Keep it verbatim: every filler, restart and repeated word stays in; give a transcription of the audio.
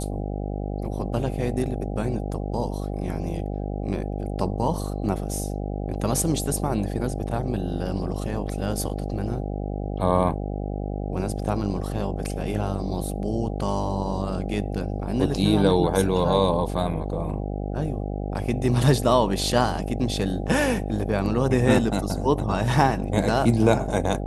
وخد بالك هي دي اللي بتبين الطباخ يعني. م- الطباخ نفس. انت مثلا مش تسمع ان في ناس بتعمل ملوخية وتلاقيها سقطت منها، اه. وناس بتعمل ملوخية وبتلاقيها مظبوطة جدا مع ان الاتنين وتقيلة عملوا نفس وحلوة، الحاجة. اه اه فاهمك اه. ايوه اكيد دي ملهاش دعوة بالشقة، اكيد مش ال... اللي بيعملوها دي هي اللي بتظبطها يعني، لا. اكيد لا.